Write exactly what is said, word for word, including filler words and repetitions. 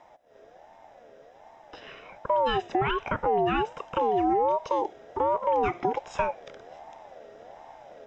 У меня есть майка, у меня есть три Hello Kitty, и у меня Турция.